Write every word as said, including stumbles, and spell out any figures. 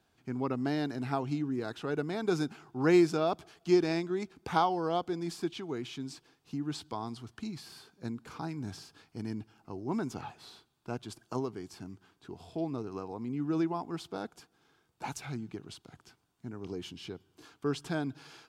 in what a man and how he reacts, right? A man doesn't raise up, get angry, power up in these situations. He responds with peace and kindness. And in a woman's eyes, that just elevates him to a whole nother level. I mean, you really want respect? That's how you get respect in a relationship. Verse ten,